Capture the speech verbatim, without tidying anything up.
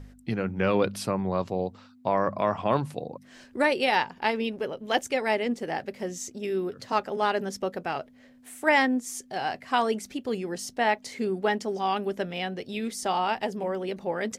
you know, know at some level are are harmful. Right. Yeah. I mean, let's get right into that, because you talk a lot in this book about friends, uh, colleagues, people you respect who went along with a man that you saw as morally abhorrent.